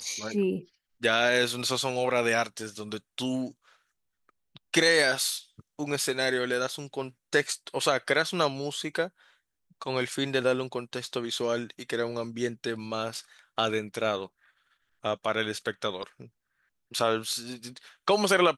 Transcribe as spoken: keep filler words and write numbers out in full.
Like, Sí, ya es, esas son obras de artes donde tú creas un escenario, le das un contexto, o sea, creas una música con el fin de darle un contexto visual y crear un ambiente más adentrado, ah, para el espectador. O sea, s- ¿cómo sería la